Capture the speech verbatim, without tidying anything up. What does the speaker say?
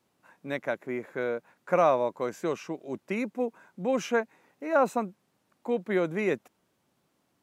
nekakvih krava koje su još u tipu buše i ja sam kupio dvije